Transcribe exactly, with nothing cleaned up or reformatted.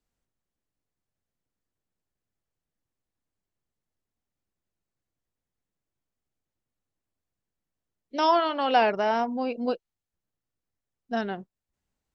No, no, no, la verdad, muy, muy, no, no.